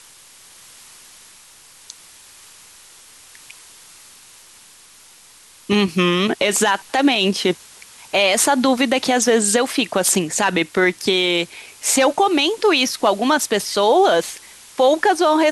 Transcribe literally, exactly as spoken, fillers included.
Uhum, exatamente. É essa dúvida que às vezes eu fico assim, sabe? Porque se eu comento isso com algumas pessoas, poucas vão